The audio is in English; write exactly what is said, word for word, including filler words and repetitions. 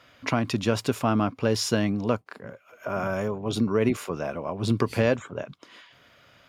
trying to justify my place saying, look, I wasn't ready for that, or I wasn't prepared for that.